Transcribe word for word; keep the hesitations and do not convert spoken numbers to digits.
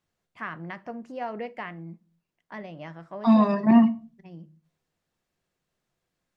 ถามนักท่องเที่ยวด้วยกันอะไรอย่างเงี้ยค่ะเขาก็อ๋อช่วยนะให้